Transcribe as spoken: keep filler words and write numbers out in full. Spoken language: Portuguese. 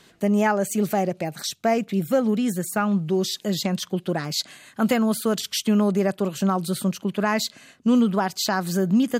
Daniela Silveira pede respeito e valorização dos agentes culturais. Antena Açores questionou o diretor regional dos Assuntos Culturais. Nuno Duarte Chaves admite a